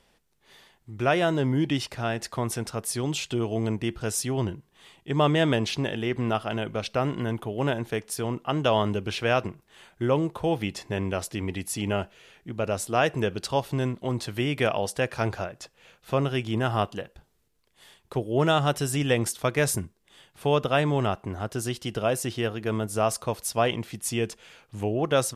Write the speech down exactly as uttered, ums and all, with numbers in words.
Bleierne Müdigkeit, Konzentrationsstörungen, Depressionen. Immer mehr Menschen erleben nach einer überstandenen Corona-Infektion andauernde Beschwerden. Long-Covid nennen das die Mediziner. Über das Leiden der Betroffenen und Wege aus der Krankheit. Von Regine Hartleb. Corona hatte sie längst vergessen. Vor drei Monaten hatte sich die dreißigjährige mit SARS-CoV zwei infiziert. Wo, das